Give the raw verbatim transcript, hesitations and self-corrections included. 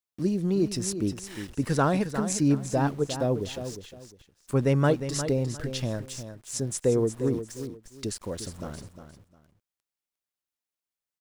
Leave me to speak, because I have conceived that which thou wishest. For they might disdain perchance, since they were Greeks, discourse of thine.